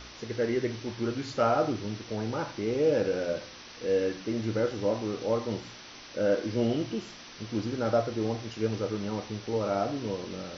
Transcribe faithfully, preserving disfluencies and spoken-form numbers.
Secretaria da Agricultura do Estado, junto com a Emater, é, tem diversos órgãos, órgãos é, juntos. Inclusive, na data de ontem, tivemos a reunião aqui em Colorado, no, na